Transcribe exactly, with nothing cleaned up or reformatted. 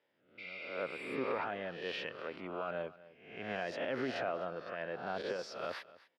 a super high ambition. Like you want to immunize every child on the planet, not just a